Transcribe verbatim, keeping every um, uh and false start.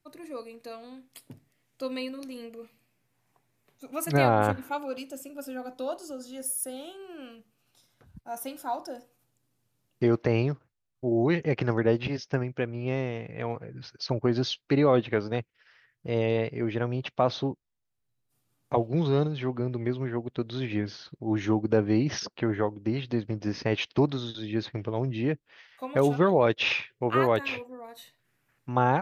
outro jogo, então tô meio no limbo. Você tem algum jogo Ah, favorito, assim, que você joga todos os dias sem, ah, sem falta? eu tenho. O, é que na verdade isso também pra mim é, é um- são coisas periódicas, né? É, eu geralmente passo alguns anos jogando o mesmo jogo todos os dias. O jogo da vez, que eu jogo desde dois mil e dezessete, todos os dias sem pular um dia, Como é chama? Overwatch. Ah, tá, Overwatch. Overwatch. Mas